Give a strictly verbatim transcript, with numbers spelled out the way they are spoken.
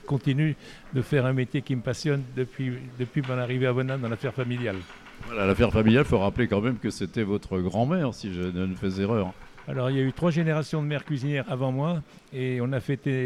Je continue de faire un métier qui me passionne depuis, depuis mon arrivée à Bonane dans l'affaire familiale. Voilà, l'affaire familiale, il faut rappeler quand même que c'était votre grand-mère, si je ne fais erreur. Alors, il y a eu trois générations de mères cuisinières avant moi, et on a fêté